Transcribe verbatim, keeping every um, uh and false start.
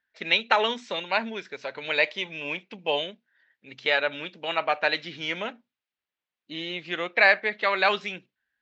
que nem tá lançando mais música, só que é um moleque muito bom, que era muito bom na batalha de rima, e virou trapper, que é o Leozinho.